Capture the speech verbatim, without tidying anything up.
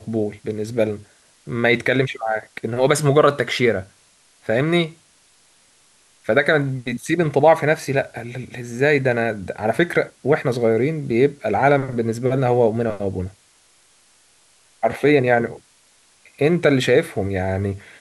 مقبول بالنسبه لنا، ما يتكلمش معاك ان هو بس مجرد تكشيره، فاهمني؟ فده كانت بتسيب انطباع في نفسي، لا ال- ال- ازاي ده؟ انا ده على فكره واحنا صغيرين بيبقى العالم بالنسبه لنا هو امنا وابونا، حرفيا يعني. انت اللي شايفهم يعني.